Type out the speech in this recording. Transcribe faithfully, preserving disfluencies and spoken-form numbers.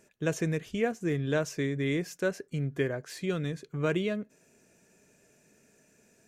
Las energías de enlace de estas interacciones varían